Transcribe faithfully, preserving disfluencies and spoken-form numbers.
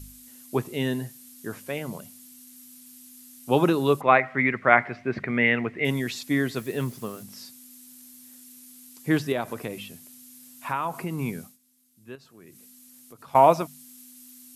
within your family? What would it look like for you to practice this command within your spheres of influence? Here's the application. How can you, this week, because of